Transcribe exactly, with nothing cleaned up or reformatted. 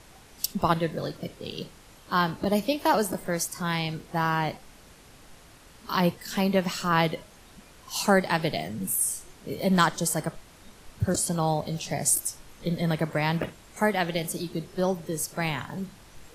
bonded really quickly. Um, but I think that was the first time that I kind of had hard evidence, and not just like a personal interest in, in like a brand, but hard evidence that you could build this brand